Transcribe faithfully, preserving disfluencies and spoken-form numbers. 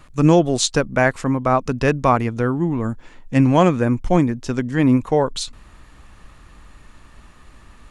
The nobles stepped back from about the dead body of their ruler, and one of them pointed to the grinning corpse.